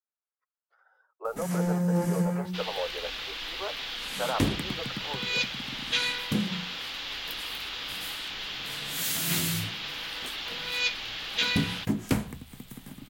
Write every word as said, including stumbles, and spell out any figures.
La no presentació d'aquesta memòria descriptiva serà motiu d'exclusió.